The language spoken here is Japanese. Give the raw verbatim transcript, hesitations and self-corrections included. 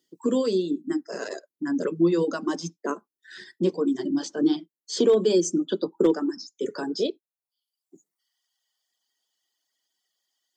黒い、なんか、なんだろう、模様が混じった猫になりましたね。白ベースのちょっと黒が混じってる感じ。